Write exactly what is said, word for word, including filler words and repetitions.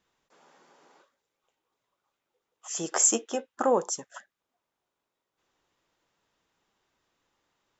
фиксики против